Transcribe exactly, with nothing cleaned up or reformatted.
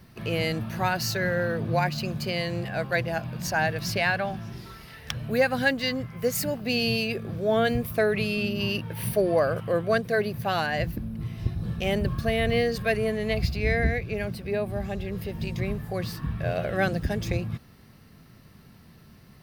In Prosser, Washington, uh, right outside of Seattle. We have one hundred, this will be one thirty-four or one thirty-five. And the plan is by the end of next year, you know, to be over one hundred fifty Dreamforce uh, around the country.